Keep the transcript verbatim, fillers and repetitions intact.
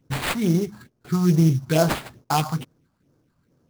see who the best application